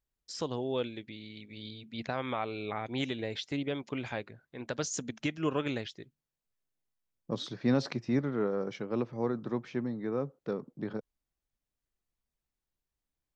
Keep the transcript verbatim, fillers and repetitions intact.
اصلا هو اللي بي بي بيتعامل مع العميل اللي هيشتري، بيعمل كل حاجه، انت بس بتجيب له الراجل اللي هيشتري. اصل في ناس كتير آه، شغاله في حوار الدروب شيبينج ده بت- بيخ-